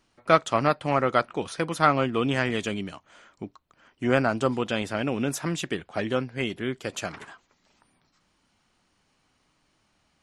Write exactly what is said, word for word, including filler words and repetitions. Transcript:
각각 전화통화를 갖고 세부 사항을 논의할 예정이며 유엔 안전보장이사회는 오는 삼십 일 관련 회의를 개최합니다.